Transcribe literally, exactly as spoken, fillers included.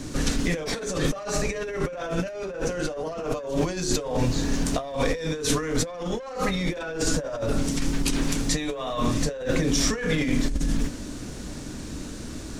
you know, put some thoughts together, but I know that there's a lot of uh, wisdom um, in this room. So I'd love for you guys to to um, to contribute